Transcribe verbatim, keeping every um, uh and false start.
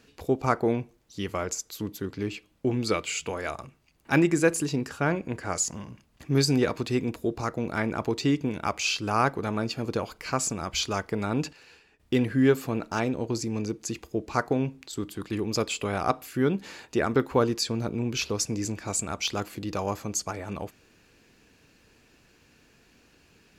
pro Packung jeweils zuzüglich Umsatzsteuer. An die gesetzlichen Krankenkassen müssen die Apotheken pro Packung einen Apothekenabschlag oder manchmal wird er auch Kassenabschlag genannt, in Höhe von ein Euro siebenundsiebzig pro Packung zuzüglich Umsatzsteuer abführen. Die Ampelkoalition hat nun beschlossen, diesen Kassenabschlag für die Dauer von zwei Jahren auf